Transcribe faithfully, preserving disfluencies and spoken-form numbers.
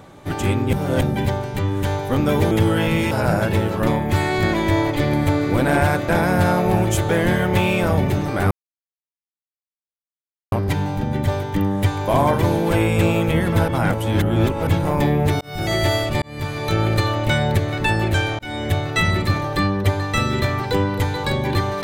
Virginia, from the way I did wrong. When I die, won't you bury me on the mountain, far away near my Jerusalem home.